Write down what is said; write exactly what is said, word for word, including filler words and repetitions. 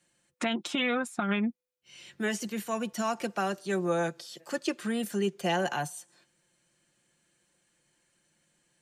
Thank you, Sorin. Mercy, before we talk about your work, could you briefly tell us